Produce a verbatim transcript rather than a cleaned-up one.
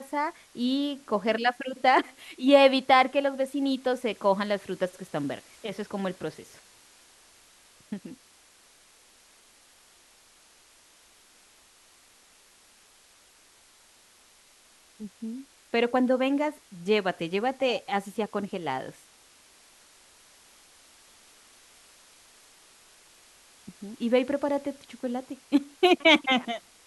casa y coger la fruta y evitar que los vecinitos se cojan las frutas que están verdes. Eso es como el proceso. Ujú. Pero cuando vengas, llévate, llévate así sea congelados. Ujú. Y ve y prepárate tu chocolate.